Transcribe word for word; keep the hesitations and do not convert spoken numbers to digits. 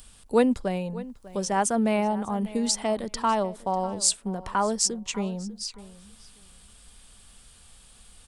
Gwynplaine was as a man on whose head a tile falls from the palace of dreams.